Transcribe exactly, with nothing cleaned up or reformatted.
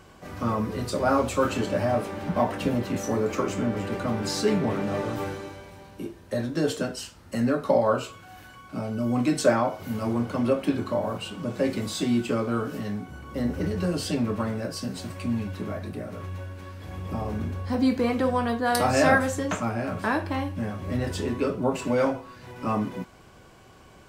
Um, it's allowed churches to have opportunities for their church members to come and see one another at a distance in their cars. Uh, no one gets out, no one comes up to the cars, but they can see each other, and, and, and it does seem to bring that sense of community back together. Um, have you been to one of those I have, services? I have. Okay. Yeah, and it's, it works well. Um,